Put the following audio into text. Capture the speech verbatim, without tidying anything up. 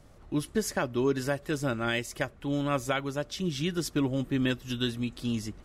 Os pescadores artesanais que atuam nas águas atingidas pelo rompimento de dois mil e quinze